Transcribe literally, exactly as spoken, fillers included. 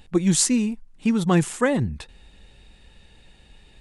But you see, he was my friend.